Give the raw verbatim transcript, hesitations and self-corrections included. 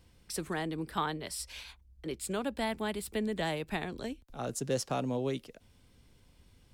of random kindness. And it's not a bad way to spend the day, apparently. Uh, it's the best part of my week.